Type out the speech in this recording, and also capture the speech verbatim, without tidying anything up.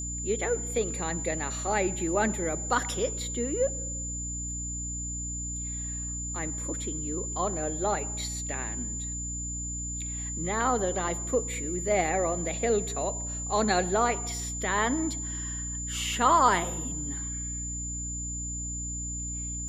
You don't think I'm going to hide you under a bucket, do you? I'm putting you on a light stand. Now that I've put you there on the hilltop on a light stand, shine.